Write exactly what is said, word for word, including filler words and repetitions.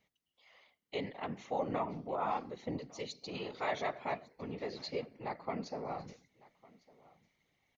In Amphoe-Nong-Bua befindet sich die Rajabhat Universität La Conserva.